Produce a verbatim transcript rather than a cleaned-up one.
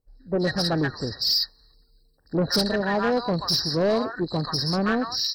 de los andaluces. Les han regado con su sudor y con sus manos